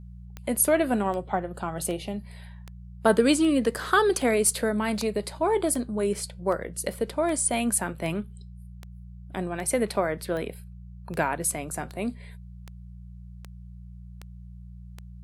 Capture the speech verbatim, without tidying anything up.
It's sort of a normal part of a conversation. But the reason you need the commentary is to remind you the Torah doesn't waste words. If the Torah is saying something, and when I say the Torah, it's really if God is saying something,